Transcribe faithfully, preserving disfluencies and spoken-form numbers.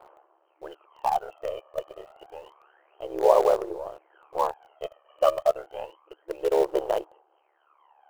when it's Father's Day, like it is today, and you are wherever you are, or it's some other day, it's the middle of the night,